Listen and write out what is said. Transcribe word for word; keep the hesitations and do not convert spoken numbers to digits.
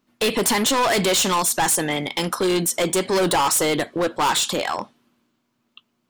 A potential additional specimen includes a diplodocid whiplash tail.